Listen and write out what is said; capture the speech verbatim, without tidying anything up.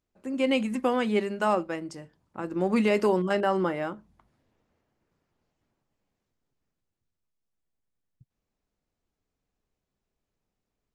Gene gidip ama yerinde al bence. Hadi mobilyayı da online alma ya.